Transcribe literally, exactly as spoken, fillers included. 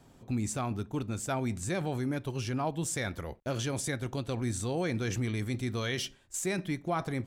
Comissão de Coordenação e Desenvolvimento Regional do Centro. A região Centro contabilizou, em dois mil e vinte e dois, cento e quatro